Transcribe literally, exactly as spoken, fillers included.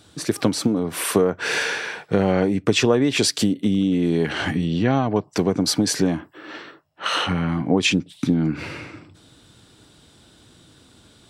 Если в том в, э, и по-человечески, и я вот в этом смысле э, очень... Э,